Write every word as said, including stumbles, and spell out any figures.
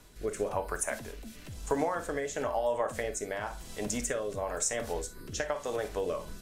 which will help protect it. For more information on all of our fancy math and details on our samples, check out the link below.